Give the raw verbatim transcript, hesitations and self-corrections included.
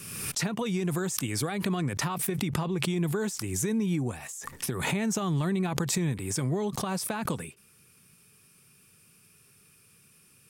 Temple University is ranked among the top fifty public universities in the U S through hands-on learning opportunities and world-class faculty.